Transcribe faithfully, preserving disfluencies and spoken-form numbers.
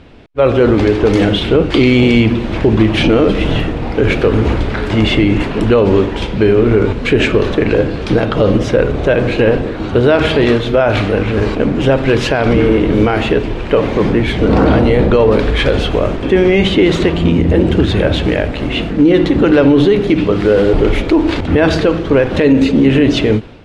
Bardzo lubię to miasto i publiczność. Zresztą dzisiaj dowód był, że przyszło tyle na koncert, także to zawsze jest ważne, że za plecami ma się to publiczność, a nie gołe krzesła. W tym mieście jest taki entuzjazm jakiś, nie tylko dla muzyki, bo dla sztuki. Miasto, które tętni życiem.